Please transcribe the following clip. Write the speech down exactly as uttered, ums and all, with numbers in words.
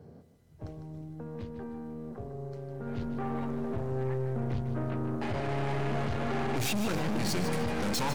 If you like music, that's all.